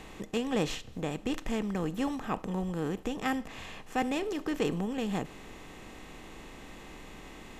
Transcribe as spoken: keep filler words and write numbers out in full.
English để biết thêm nội dung học ngôn ngữ tiếng Anh. Và nếu như quý vị muốn liên hệ